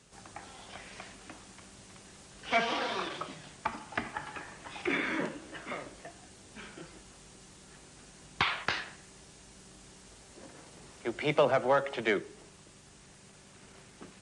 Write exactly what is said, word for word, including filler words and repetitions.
You people have work to do.